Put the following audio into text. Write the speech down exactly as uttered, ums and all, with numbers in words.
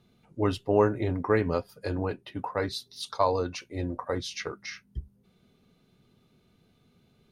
Was born in Greymouth and went to Christ's College in Christchurch.